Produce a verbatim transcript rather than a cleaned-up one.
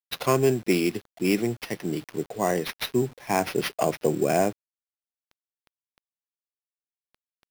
common bead weaving technique requires two passes of the web